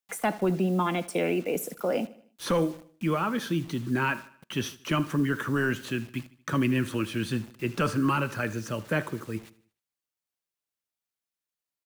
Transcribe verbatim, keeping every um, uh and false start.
step would be monetary, basically. So you obviously did not just jump from your careers to becoming influencers. It, it doesn't monetize itself that quickly.